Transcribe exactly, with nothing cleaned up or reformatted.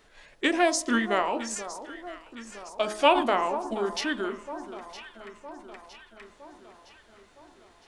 It has three valves, a thumb valve or a trigger,